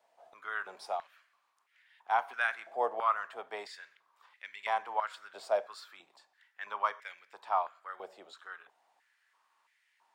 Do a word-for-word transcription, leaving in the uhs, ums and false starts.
and girded himself. After that he poured water into a basin and began to wash the disciples' feet and to wipe them with the towel wherewith he was girded.